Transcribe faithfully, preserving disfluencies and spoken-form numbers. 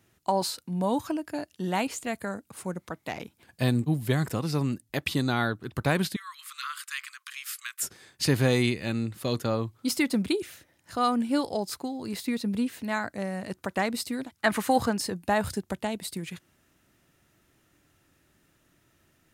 als mogelijke lijsttrekker voor de partij. En hoe werkt dat? Is dat een appje naar het partijbestuur of een aangetekende brief met cv en foto? Je stuurt een brief. Gewoon heel old school. Je stuurt een brief naar uh, het partijbestuur. En vervolgens buigt het partijbestuur zich.